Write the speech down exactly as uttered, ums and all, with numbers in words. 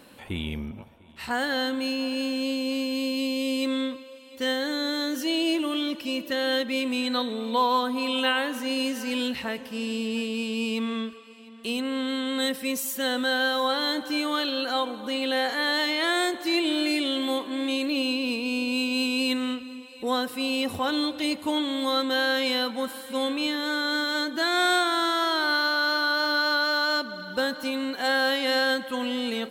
حميم حميم تنزيل الكتاب من الله العزيز الحكيم إن في السماوات والأرض لآيات للمؤمنين وفي خلقكم وما يبث من دابة آيات